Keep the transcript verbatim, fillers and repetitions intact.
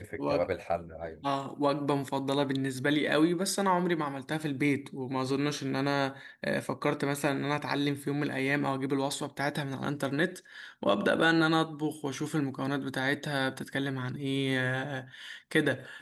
في وج... الكباب الحلة، أيوة. اه وجبة مفضلة بالنسبة لي قوي، بس انا عمري ما عملتها في البيت، وما اظنش ان انا آه، فكرت مثلا ان انا اتعلم في يوم من الايام او اجيب الوصفة بتاعتها من على الانترنت وابدا بقى ان انا اطبخ واشوف المكونات بتاعتها بتتكلم عن ايه، آه، كده.